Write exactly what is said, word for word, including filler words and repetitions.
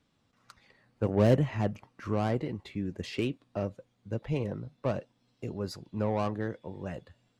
The lead had dried into the shape of the pan, but it was no longer lead.